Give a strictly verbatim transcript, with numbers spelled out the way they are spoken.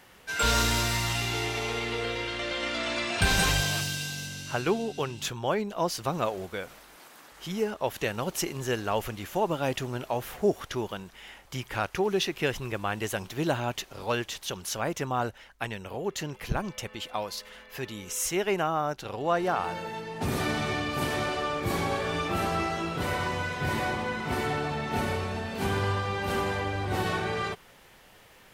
Hallo und moin aus Wangerooge. Hier auf der Nordseeinsel laufen die Vorbereitungen auf Hochtouren. Die katholische Kirchengemeinde Sankt Willehad rollt zum zweiten Mal einen roten Klangteppich aus für die Serenade Royale.